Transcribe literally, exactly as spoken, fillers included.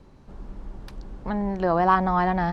มันเหลือเวลาน้อยแล้วนะ